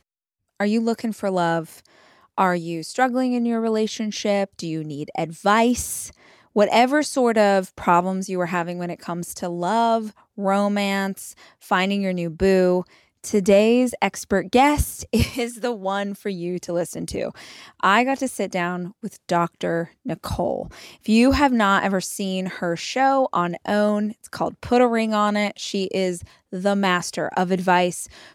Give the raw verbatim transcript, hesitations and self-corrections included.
Are you looking for love? Are you struggling in your relationship? Do you need advice? Whatever sort of problems you are having when it comes to love, romance, finding your new boo, today's expert guest is the one for you to listen to. I got to sit down with Doctor Nicole. If you have not ever seen her show on OWN, it's called Put a Ring on It. She is the master of advice